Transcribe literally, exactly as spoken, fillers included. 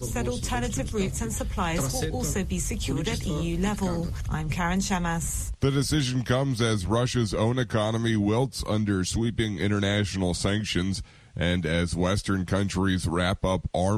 said alternative routes and supplies will also be secured at E U level. I'm Karen Shamas. The decision comes as Russia's own economy wilts under sweeping international sanctions and as Western countries wrap up arms